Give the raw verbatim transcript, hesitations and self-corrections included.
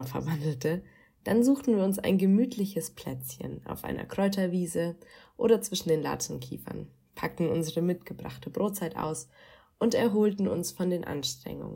verwandelte, dann suchten wir uns ein gemütliches Plätzchen auf einer Kräuterwiese oder zwischen den Latschenkiefern, packten unsere mitgebrachte Brotzeit aus und erholten uns von den Anstrengungen.